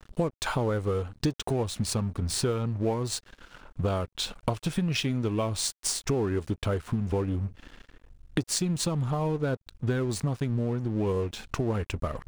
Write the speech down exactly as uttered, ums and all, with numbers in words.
What, however, did cause me some concern was that, after finishing the last story of the Typhoon volume, it seemed somehow that there was nothing more in the world to write about.